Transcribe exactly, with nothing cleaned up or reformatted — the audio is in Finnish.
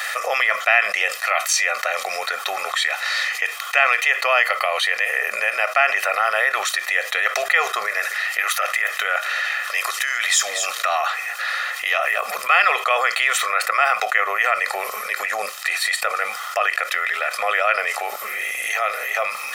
omien bändien Grazian tai jonkun muuten tunnuksia. Tämä oli tietty aikakausi ja ne, ne, nämä bändithän aina edusti tiettyä ja pukeutuminen edustaa tiettyä niin kuin tyylisuuntaa. Ja, ja, mutta mä en ollut kauhean kiinnostunut näistä. Mähän pukeuduin ihan niin kuin, niin kuin juntti, siis tämmöinen palikkatyylillä. Että mä olin aina niin kuin ihan, ihan